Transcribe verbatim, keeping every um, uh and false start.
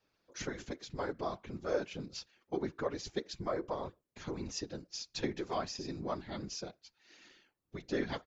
true fixed mobile convergence, what we've got is fixed mobile coincidence, two devices in one handset. We do have